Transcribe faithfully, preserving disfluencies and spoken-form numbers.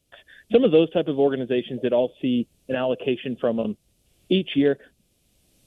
some of those type of organizations that all see an allocation from them each year,